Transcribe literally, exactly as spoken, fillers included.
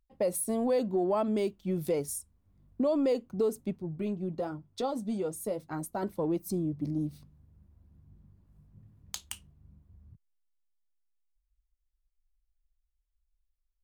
person wey go wan make you vex. No make those people bring you down. Just be yourself and stand for wetin you believe.